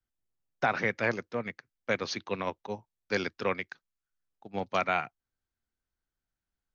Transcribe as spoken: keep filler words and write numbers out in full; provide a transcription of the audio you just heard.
tarjetas electrónicas, pero sí conozco de electrónica, como para